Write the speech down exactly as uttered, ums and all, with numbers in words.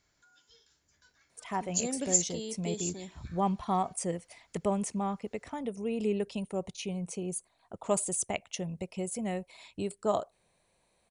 having exposure to maybe песни. one part of the bond market, but kind of really looking for opportunities across the spectrum, because, you know, you've got